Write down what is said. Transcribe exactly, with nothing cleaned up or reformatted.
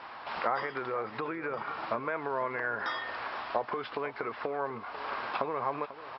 I had to uh, delete a, a member on there. I'll post a link to the forum. I'm gonna, I'm gonna